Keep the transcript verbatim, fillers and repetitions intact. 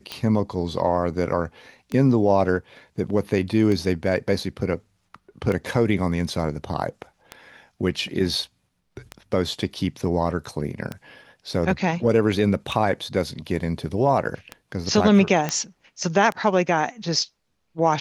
chemicals are that are in the water, that what they do is they ba- basically put a put a coating on the inside of the pipe, which is supposed to keep the water cleaner. So okay. the, whatever's in the pipes doesn't get into the water. So let me guess. So that probably got just washed